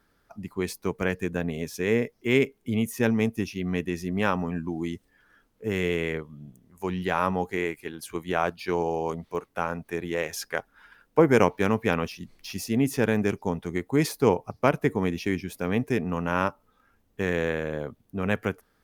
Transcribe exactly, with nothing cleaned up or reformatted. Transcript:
di questo prete danese e inizialmente ci immedesimiamo in lui e vogliamo che, che il suo viaggio importante riesca. Poi però piano piano ci, ci si inizia a rendere conto che questo, a parte come dicevi giustamente, non ha eh, non è praticamente